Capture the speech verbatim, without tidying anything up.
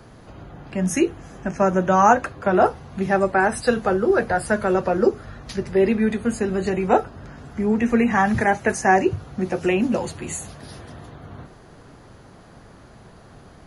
You can see for the dark color, we have a pastel pallu, a tassa color pallu with very beautiful silver jari work. Beautifully handcrafted saree with a plain blouse piece.